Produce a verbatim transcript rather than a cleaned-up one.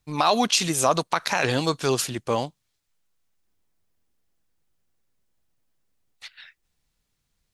mal utilizado pra caramba pelo Filipão.